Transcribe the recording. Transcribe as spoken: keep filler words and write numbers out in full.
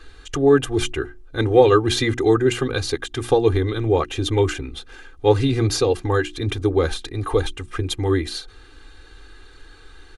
towards Worcester, and Waller received orders from Essex to follow him and watch his motions, while he himself marched into the west in quest of Prince Maurice.